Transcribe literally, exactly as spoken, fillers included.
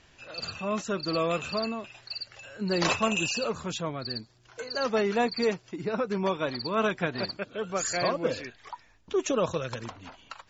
خاص عبدالآور خان و نعیم خان بسیار خوش آمدین. ایلا به ایلا که یاد ما غریبا را کردین. بخیر باشید. تو چرا خدا غریب نمی؟